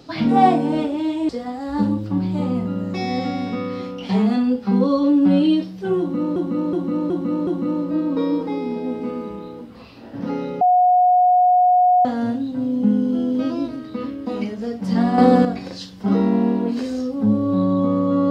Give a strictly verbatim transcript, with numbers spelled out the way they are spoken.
way down from heaven and pull me through. I need is a touch from